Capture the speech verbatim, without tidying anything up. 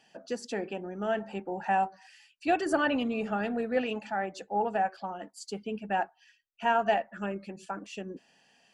Just to again remind people how, if you're designing a new home, we really encourage all of our clients to think about how that home can function